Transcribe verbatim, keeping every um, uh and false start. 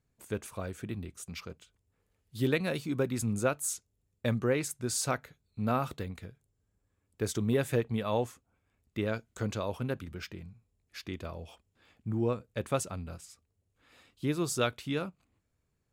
wird frei für den nächsten Schritt. Je länger ich über diesen Satz Embrace the Suck nachdenke, desto mehr fällt mir auf, der könnte auch in der Bibel stehen. Steht da auch. Nur etwas anders. Jesus sagt hier,